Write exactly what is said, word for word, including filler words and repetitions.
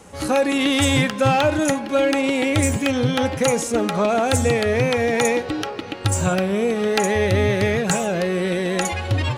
खरीदार बनी दिल के संभाले, हाय